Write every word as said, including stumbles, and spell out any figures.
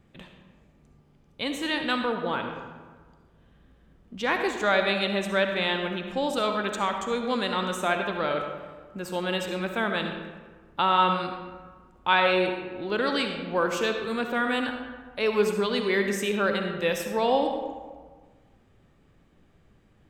Incident number one. Jack is driving in his red van when he pulls over to talk to a woman on the side of the road. This woman is Uma Thurman. Um, I literally worship Uma Thurman. It was really weird to see her in this role.